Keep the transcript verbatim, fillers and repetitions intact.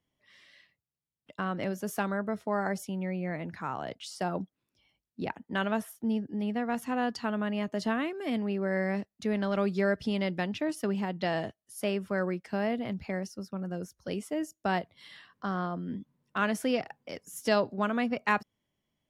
Um, it was the summer before our senior year in college. So yeah, none of us, ne- neither of us had a ton of money at the time, and we were doing a little European adventure. So we had to save where we could, and Paris was one of those places. But um, honestly, it's still one of my absolute